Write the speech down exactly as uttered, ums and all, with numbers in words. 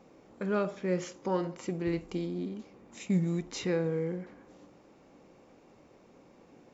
a lot of responsibility future